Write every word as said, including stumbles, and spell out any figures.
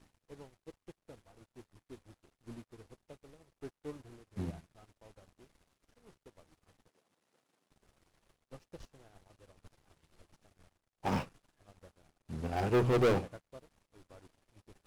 এবং প্রত্যেকটা বাড়িতে ঢুকে ঢুকে গুলি করে হত্যা করলো, পেট্রোল ঢেলে ঢেলে গান পাউডার দিয়ে সমস্ত বাড়ি ধ্বংস করে। দশটার সময় আমাদের অবস্থান পাকিস্তানের ওই বাড়ি